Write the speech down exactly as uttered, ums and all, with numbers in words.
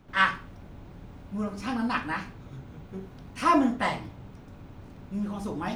อ่ะมึงลองชั่งน้ำหนักนะถ้ามึงแต่งมึงมีความสุขไหม